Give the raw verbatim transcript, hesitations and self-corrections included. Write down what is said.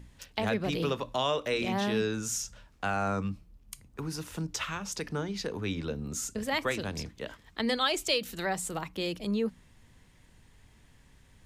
You Everybody. had people of all ages. Yeah. Um, it was a fantastic night at Whelan's. It was excellent. Great venue, yeah. And then I stayed for the rest of that gig, and you